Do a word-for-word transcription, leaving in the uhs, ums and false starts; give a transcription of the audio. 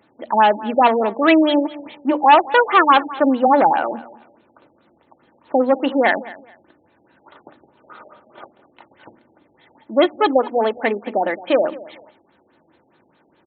Uh, you got a little green. You also have some yellow. So looky here. This would look really pretty together too.